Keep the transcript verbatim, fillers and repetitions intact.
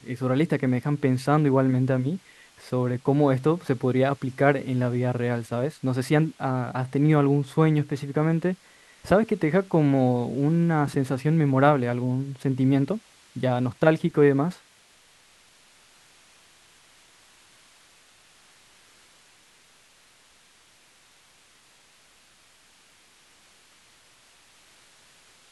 y surrealistas que me dejan pensando igualmente a mí sobre cómo esto se podría aplicar en la vida real, ¿sabes? No sé si han- ha- has tenido algún sueño específicamente, ¿sabes? Que te deja como una sensación memorable, algún sentimiento ya nostálgico y demás.